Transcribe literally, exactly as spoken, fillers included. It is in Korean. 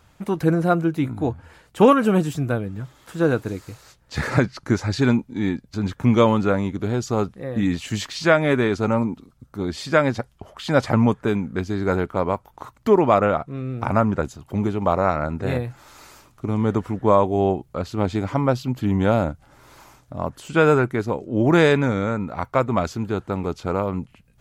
또 되는 사람들도 있고 음. 조언을 좀 해주신다면요, 투자자들에게. 제가 그 사실은 이 전 금감원장이기도 해서 예. 이 주식 시장에 대해서는 그 시장에 자, 혹시나 잘못된 메시지가 될까봐 극도로 말을 음. 안 합니다. 공개적으로 말을 안 하는데 예. 그럼에도 불구하고 말씀하신 한 말씀 드리면 어, 투자자들께서 올해는 아까도 말씀드렸던 것처럼